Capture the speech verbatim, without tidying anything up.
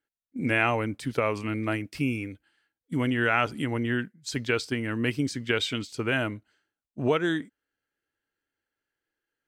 now in two thousand nineteen, when you're ask, you know, when you're suggesting or making suggestions to them, what are